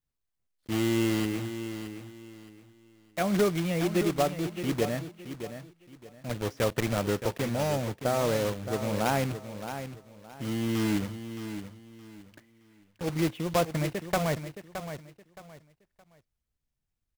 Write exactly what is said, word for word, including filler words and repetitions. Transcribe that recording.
que é um joguinho aí derivado do Tibia, né? Onde você é o treinador Pokémon e tal, é um jogo online. E o objetivo basicamente é ficar mais